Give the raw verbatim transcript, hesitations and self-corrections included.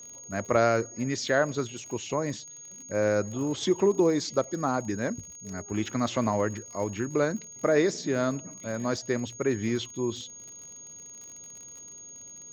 né, para iniciarmos as discussões é, do ciclo dois da PNAB, né, a Política Nacional Aldir Blanc. Para esse ano, é, nós temos previstos